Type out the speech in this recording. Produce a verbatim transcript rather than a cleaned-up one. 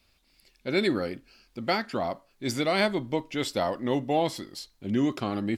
At any rate, the backdrop is that I have a book just out, No Bosses, A New Economy